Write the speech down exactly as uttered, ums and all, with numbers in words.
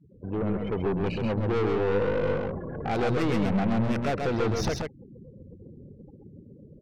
الحبوب باش نبداو على بينة معناها النقاط اللي